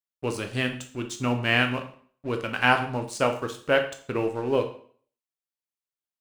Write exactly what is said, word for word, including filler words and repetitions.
was a hint which no man with an atom of self-respect could overlook.